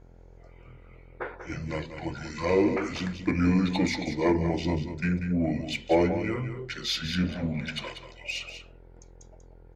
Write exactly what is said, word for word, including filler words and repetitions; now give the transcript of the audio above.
En la actualidad es el periódico escolar más antiguo de España que sigue publicándose.